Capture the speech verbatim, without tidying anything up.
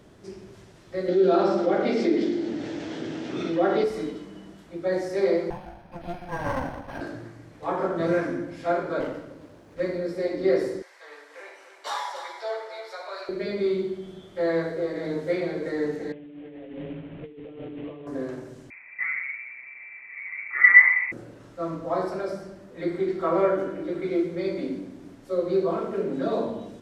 Then you will ask, what is it? What is it? If I say watermelon sherbet, then you say yes. Without me, suppose maybe uh, uh, pain, uh, uh, some poisonous liquid colored liquid it may be. So we want to know